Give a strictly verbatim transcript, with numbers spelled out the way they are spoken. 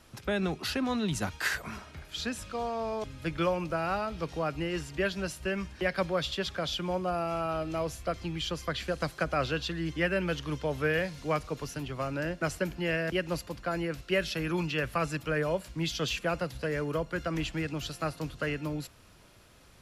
Szymon Lizak. Wszystko wygląda dokładnie, jest zbieżne z tym, jaka była ścieżka Szymona na ostatnich Mistrzostwach Świata w Katarze, czyli jeden mecz grupowy, gładko posędziowany, następnie jedno spotkanie w pierwszej rundzie fazy play-off Mistrzostw Świata, tutaj Europy, tam mieliśmy jedną szesnastą, tutaj jedną ósmą.